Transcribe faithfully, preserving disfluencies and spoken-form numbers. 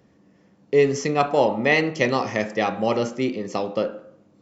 in Singapore men cannot have their modesty insulted